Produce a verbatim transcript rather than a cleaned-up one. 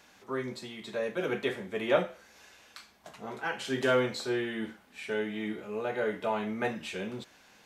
Bring to you today a bit of a different video. I'm actually going to show you LEGO Dimensions.